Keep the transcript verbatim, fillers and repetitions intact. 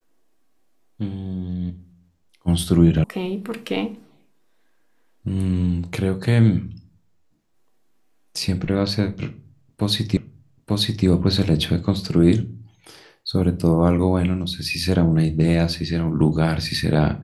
Mm, construir algo. Ok, ¿por qué? Mm, creo que siempre va a ser positivo, positivo pues el hecho de construir, sobre todo algo bueno, no sé si será una idea, si será un lugar, si será